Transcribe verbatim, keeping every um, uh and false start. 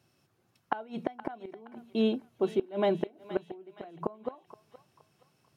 Habita en Camerún y, posiblemente, República del Congo.